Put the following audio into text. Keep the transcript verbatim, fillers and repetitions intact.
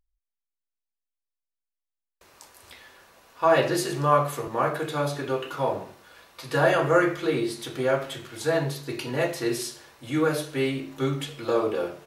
Hi, this is Mark from Microtasker dot com. Today I'm very pleased to be able to present the Kinetis U S B boot loader.